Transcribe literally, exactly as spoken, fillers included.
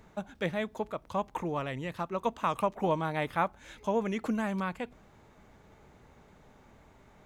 ไปให้คบกับครอบครัวอะไรเงี้ยครับแล้วก็พาครอบครัวมาไงครับเพราะว่าวันนี้คุณนายมาแค่